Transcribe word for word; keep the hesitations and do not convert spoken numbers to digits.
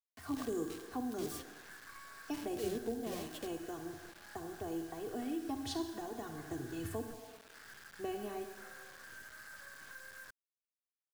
Không được, không ngừng. Các đệ tử của Ngài đề cận, tận tụy tẩy uế, chăm sóc đỡ đần từng giây phút. Mẹ Ngài